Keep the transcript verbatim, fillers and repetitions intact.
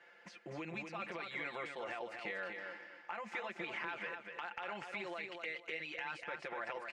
When we when talk we about talk universal, universal health care, I don't feel like we have it. I, I don't feel like any aspect of our health